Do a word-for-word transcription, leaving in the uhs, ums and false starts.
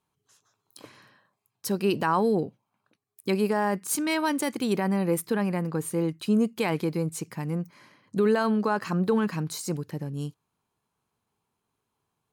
저기 나오. 여기가 치매 환자들이 일하는 레스토랑이라는 것을 뒤늦게 알게 된 지카는 놀라움과 감동을 감추지 못하더니